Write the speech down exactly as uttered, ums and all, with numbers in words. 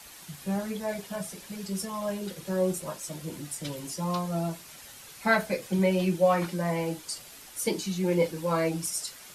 Very, very classically designed. Again, it's like something you'd see in Zara. Perfect for me, wide-legged, cinches you in at the waist.